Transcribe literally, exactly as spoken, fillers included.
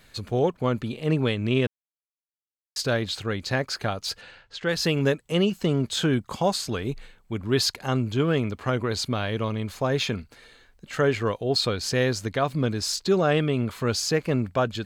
support won't be anywhere near Stage three tax cuts, stressing that anything too costly would risk undoing the progress made on inflation. The Treasurer also says the government is still aiming for a second budget